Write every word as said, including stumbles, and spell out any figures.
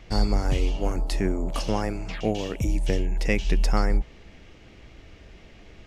time I want to climb or even take the time